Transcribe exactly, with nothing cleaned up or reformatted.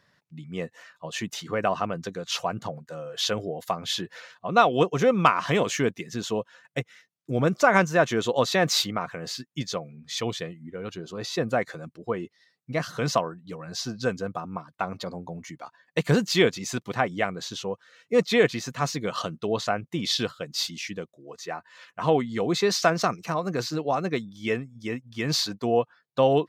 里面、哦、去体会到他们这个传统的生活方式、哦、那我我觉得马很有趣的点是说，哎，我们乍看之下觉得说，哦，现在骑马可能是一种休闲娱乐，就觉得说现在可能不会，应该很少有人是认真把马当交通工具吧。哎，可是吉尔吉斯不太一样的是说，因为吉尔吉斯它是一个很多山、地势很崎岖的国家，然后有一些山上你看到那个是哇，那个岩岩岩石多都